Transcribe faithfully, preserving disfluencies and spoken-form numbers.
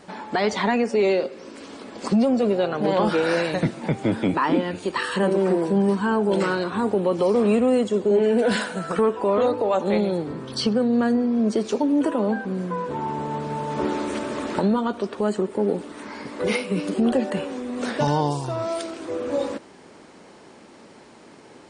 말 잘하겠어. 얘 긍정적이잖아, 모든 게. 말 이렇게 다 알아듣고 음. 공부하고 막 하고 뭐 너를 위로해주고 음. 그럴걸. 그럴 것 같아. 음. 지금만 이제 조금 힘들어. 음. 엄마가 또 도와줄 거고. 힘들 때. 아.